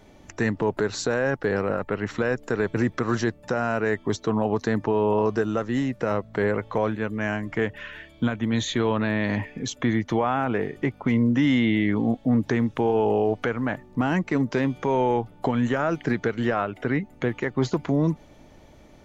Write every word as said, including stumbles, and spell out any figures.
tempo per sé, per, per riflettere, per riprogettare questo nuovo tempo della vita, per coglierne anche la dimensione spirituale, e quindi un, un tempo per me, ma anche un tempo con gli altri, per gli altri, perché a questo punto